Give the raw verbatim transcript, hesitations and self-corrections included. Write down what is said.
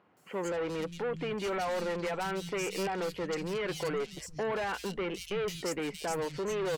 Vladimir Putin dio la orden de avance la noche del miércoles, hora del este de Estados Unidos,